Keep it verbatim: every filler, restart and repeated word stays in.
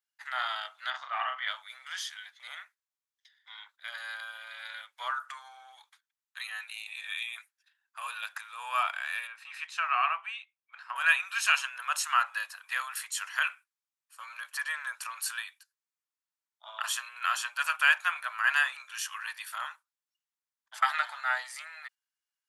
احنا بناخد عربي او انجليش الاتنين. آه برضو يعني ايه هقول لك اللي هو آه في فيتشر عربي بنحولها انجليش عشان نماتش مع الداتا دي، اول فيتشر حلو، فبنبتدي نترانسليت عشان عشان الداتا بتاعتنا مجمعينها انجليش اوريدي، فاهم؟ فاحنا كنا عايزين